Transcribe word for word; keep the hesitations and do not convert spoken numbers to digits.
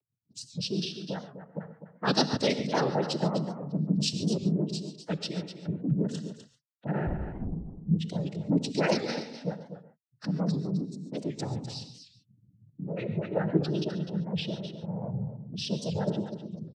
Maar dat betekent wel dat je dan dat je kijken moet je kijken wat het dan is. Maar ik moet je als je zet eruit